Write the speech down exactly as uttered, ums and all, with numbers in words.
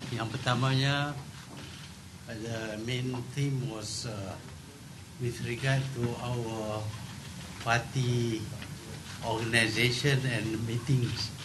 Yang pertamanya, the main theme was uh, with regard to our party organization and meetings.